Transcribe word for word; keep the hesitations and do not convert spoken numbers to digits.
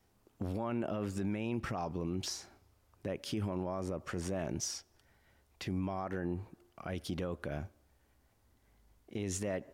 one of the main problems that Kihon Waza presents to modern Aikidoka is that